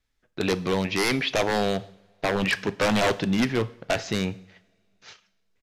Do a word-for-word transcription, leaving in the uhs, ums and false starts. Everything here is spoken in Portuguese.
do LeBron James, estavam estavam disputando em alto nível, assim,